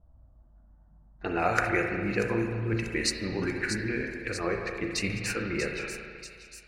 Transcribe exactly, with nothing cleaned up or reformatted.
Danach werden wiederum nur die besten Moleküle erneut gezielt vermehrt.